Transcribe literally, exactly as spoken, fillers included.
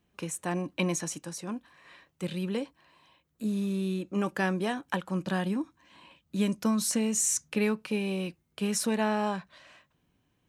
que están en esa situación terrible y no cambia, al contrario. Y entonces creo que, que eso era